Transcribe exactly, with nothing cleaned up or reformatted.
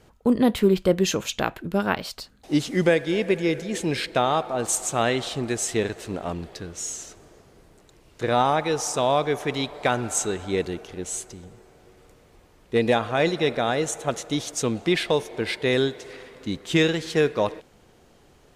und natürlich der Bischofsstab überreicht. Ich übergebe dir diesen Stab als Zeichen des Hirtenamtes. Trage Sorge für die ganze Herde Christi. Denn der Heilige Geist hat dich zum Bischof bestellt, die Kirche Gottes